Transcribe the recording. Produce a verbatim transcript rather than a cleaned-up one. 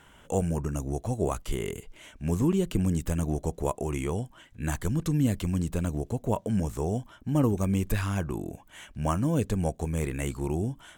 o mundu na guoko gwake. Muthuri akimunyita na guoko kwa urio, nake mutumia akimunyita na guoko kwa umotho, marugamite handu. Mwana oete moko meri na iguru,